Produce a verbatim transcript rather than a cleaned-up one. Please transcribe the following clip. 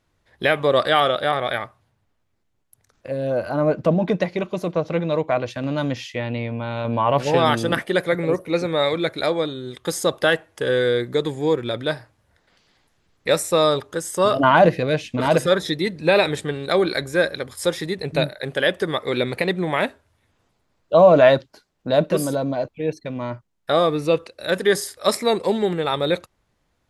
لعبة رائعة رائعة رائعة. آه، انا طب ممكن تحكي لي القصه بتاعت راجناروك علشان انا مش يعني ما ما اعرفش هو عشان ال... احكي لك راجناروك لازم اقول لك الاول القصة بتاعت جاد اوف وور اللي قبلها. يسا ما القصة انا عارف يا باشا، ما انا عارف. باختصار شديد، لا لا مش من اول الاجزاء، لا باختصار شديد، انت مم. انت لعبت مع... لما كان ابنه معاه. اه لعبت لعبت لما بص، لما اتريس كان معاه. اه بالظبط، اتريس اصلا امه من العمالقة.